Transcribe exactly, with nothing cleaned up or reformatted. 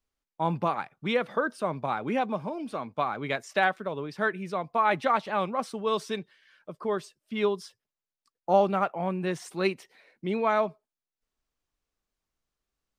on bye. We have Hurts on bye. We have Mahomes on bye. We got Stafford, although he's hurt, he's on bye. Josh Allen, Russell Wilson, of course, Fields, all not on this slate. Meanwhile,